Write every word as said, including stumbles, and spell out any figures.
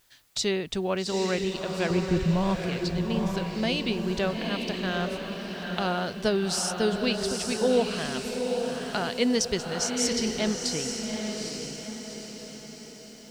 to, to what is already a very good market. And it means that maybe we don't have to have uh, those, those weeks, which we all have uh, in this business, sitting empty.